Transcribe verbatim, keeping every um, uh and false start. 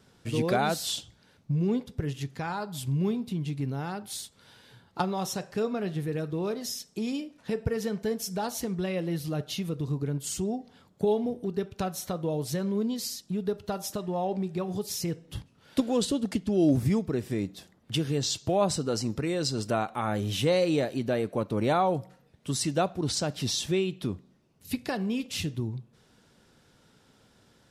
Prejudicados. Muito prejudicados, muito indignados. A nossa Câmara de Vereadores e representantes da Assembleia Legislativa do Rio Grande do Sul, como o deputado estadual Zé Nunes e o deputado estadual Miguel Rosseto. Tu gostou do que tu ouviu, prefeito? De resposta das empresas, da Aegea e da Equatorial? Tu se dá por satisfeito? Fica nítido